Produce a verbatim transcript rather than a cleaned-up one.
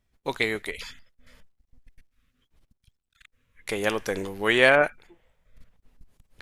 Ok, ok. Ok, ya lo tengo. Voy a